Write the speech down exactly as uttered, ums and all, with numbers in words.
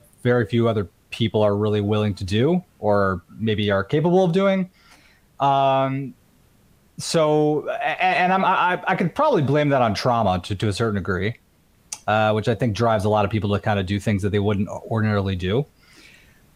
very few other people are really willing to do, or maybe are capable of doing. Um, so, and I'm, I, I could probably blame that on trauma to, to a certain degree, uh, which I think drives a lot of people to kind of do things that they wouldn't ordinarily do.